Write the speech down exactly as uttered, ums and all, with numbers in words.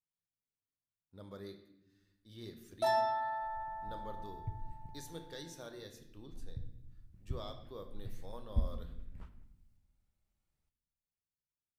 number ایک یہ free ہے، نمبر دو اس میں کئی سارے ایسے ٹولز ہیں جو آپ کو اپنے فون اور